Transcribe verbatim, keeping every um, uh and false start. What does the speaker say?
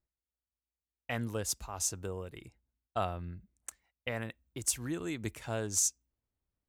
endless possibility. Um, and it's really because